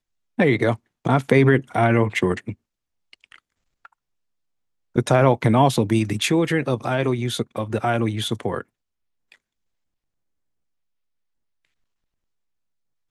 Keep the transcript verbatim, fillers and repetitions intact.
There you go. My favorite idol children. The title can also be the children of idol you su- of the idol you support.